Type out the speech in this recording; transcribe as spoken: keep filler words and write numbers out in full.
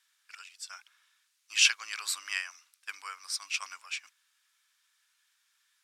Rodzice niczego nie rozumieją. Tym byłem nasączony właśnie.